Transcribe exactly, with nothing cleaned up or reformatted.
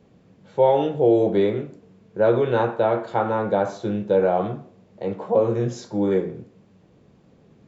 Fong Hoe Beng Ragunathar Kanagasuntheram and Colin Schooling